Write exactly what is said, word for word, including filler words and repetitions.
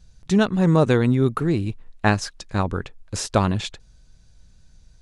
"Do not my mother and you agree?" asked Albert, astonished.